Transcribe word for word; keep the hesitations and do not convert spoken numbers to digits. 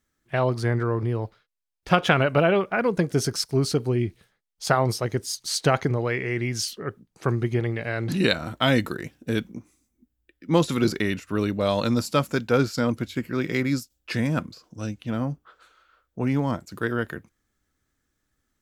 Alexander O'Neal touch on it, but I don't I don't think this exclusively sounds like it's stuck in the late eighties or from beginning to end. Yeah, I agree. It most of it is aged really well, and the stuff that does sound particularly eighties jams. Like, you know, what do you want? It's a great record.